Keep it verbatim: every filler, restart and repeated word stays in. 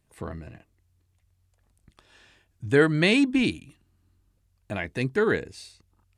for a minute. There may be, and I think there is,